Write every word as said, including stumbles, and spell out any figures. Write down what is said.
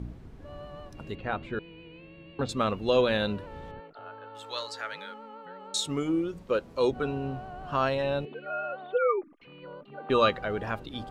They capture a enormous amount of low end, uh, as well as having a very smooth but open high end. I feel like I would have to E Q